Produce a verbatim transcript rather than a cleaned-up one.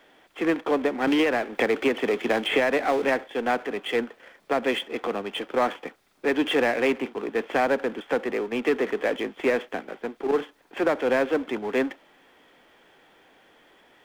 ținând cont de maniera în care piețele financiare au reacționat recent la vești economice proaste. Reducerea ratingului de țară pentru Statele Unite de către agenția Standard and Poor's se datorează în primul rând